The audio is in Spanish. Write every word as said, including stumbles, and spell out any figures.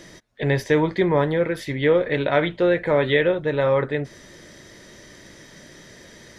En este último año recibió el hábito de caballero de la Orden.